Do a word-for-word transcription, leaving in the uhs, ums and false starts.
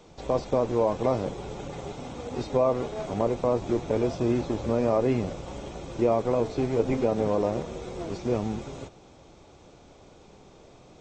आसपास का जो आंकड़ा है, इस बार हमारे पास जो पहले से ही सूचनाएं आ रही हैं, ये आंकड़ा उससे भी अधिक आने वाला है। इसलिए हम